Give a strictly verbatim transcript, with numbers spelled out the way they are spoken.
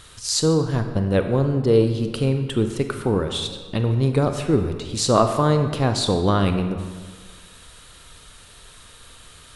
It so happened that one day he came to a thick forest, and when he got through it, he saw a fine castle lying in the